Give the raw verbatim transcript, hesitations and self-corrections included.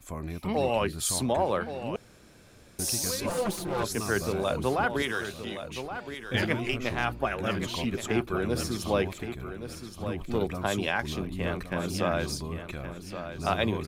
erfarenhet av oh, smaller. Oh. Compared to the lab, the lab reader is huge. The lab reader is like an eight and a half by eleven sheet of paper, and this is like paper, and this is like little tiny action cam kind of size. Uh, anyway,